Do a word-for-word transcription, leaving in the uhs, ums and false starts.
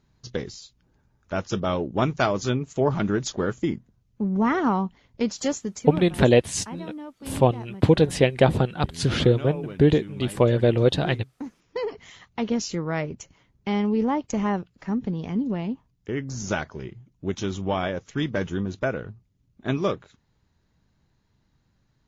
space. That's about one thousand four hundred square feet. Wow, it's just the two Um den Verletzten von potenziellen Gaffern abzuschirmen, bildeten die Feuerwehrleute eine. I guess you're right. And we like to have company anyway. Exactly, which is why a three-bedroom is better. And look.